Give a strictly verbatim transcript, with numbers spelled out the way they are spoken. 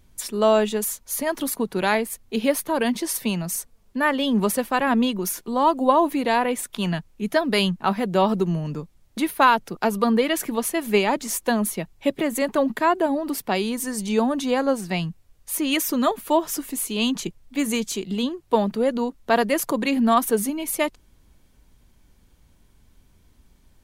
lojas, centros culturais e restaurantes finos. Na Lean, você fará amigos logo ao virar a esquina e também ao redor do mundo. De fato, as bandeiras que você vê à distância representam cada um dos países de onde elas vêm. Se isso não for suficiente, visite lean ponto edu para descobrir nossas iniciativas.